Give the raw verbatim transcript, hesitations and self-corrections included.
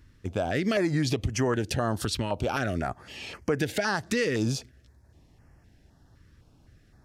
like that. He might have used a pejorative term for small people. I don't know. But the fact is,